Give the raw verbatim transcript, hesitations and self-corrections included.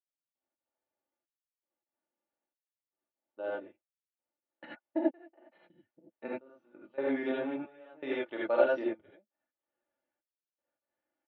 Dale. Entonces, ¿se vivió la misma idea de prepara siempre?